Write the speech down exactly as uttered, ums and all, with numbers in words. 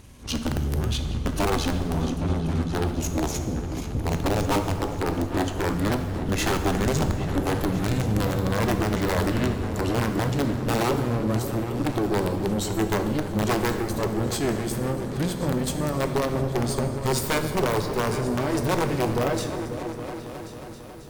Dica de hoje, interagindo mais com os indivíduos dos gostos públicos. Então, vai compactar depois com a linha, mexer com a mesa, e vai também na área da engenharia, fazendo um grande melhor na estrutura da, da nossa secretaria, onde ela vai prestar grande serviço, na, principalmente na área da manutenção das cidades rurais, trazendo mais durabilidade